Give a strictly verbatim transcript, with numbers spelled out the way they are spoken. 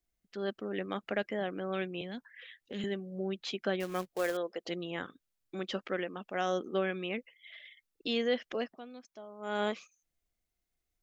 Tuve problemas para quedarme dormida. Desde muy chica yo me acuerdo que tenía muchos problemas para dormir. Y después cuando estaba